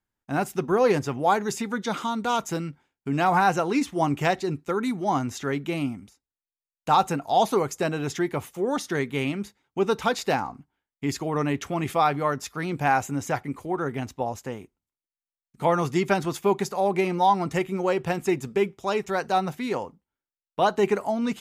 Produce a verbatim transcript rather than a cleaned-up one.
And that's the brilliance of wide receiver Jahan Dotson, who now has at least one catch in thirty-one straight games. Dotson also extended a streak of four straight games with a touchdown. He scored on a twenty-five-yard screen pass in the second quarter against Ball State. The Cardinals' defense was focused all game long on taking away Penn State's big play threat down the field, but they could only